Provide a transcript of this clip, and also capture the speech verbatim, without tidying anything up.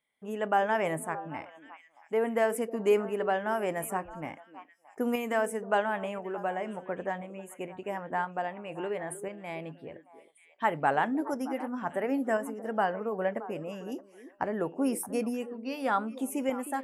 ගිහිල්ලා බලනවා වෙනසක් නැහැ. දෙවෙනි දවසෙත් උදේම ගිහිල්ලා බලනවා වෙනසක් නැහැ. තුන්වෙනි දවසෙත් බලනවා අනේ ඔයගොල්ලෝ බලයි මොකටද අනේ මේ ඉස්කිරි ටික හැමදාම බලන්නේ මේගොල්ලෝ වෙනස් වෙන්නේ නැහැ නේ කියලා. හරි බලන්නකො දිගටම හතරවෙනි දවසේ විතර බලනකොට ඔයගලන්ට පෙනෙයි අර ලොකු ඉස්ගෙඩියකගේ යම් කිසි වෙනසක්